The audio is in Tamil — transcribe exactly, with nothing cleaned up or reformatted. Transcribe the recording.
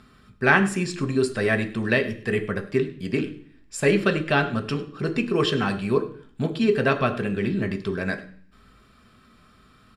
பிளான் சி ஸ்டுடியோஸ் தயாரித்துள்ள இத்திரைப்படத்தில் இதில் சைஃப் அலி கான் மற்றும் ஹிருத்திக் ரோஷன் ஆகியோர் முக்கிய கதாபாத்திரங்களில் நடித்துள்ளனர்.